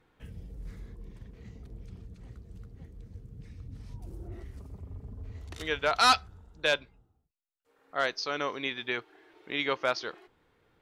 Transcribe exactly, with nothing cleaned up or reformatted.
I'm gonna die. Ah! Dead. Alright, so I know what we need to do. We need to go faster.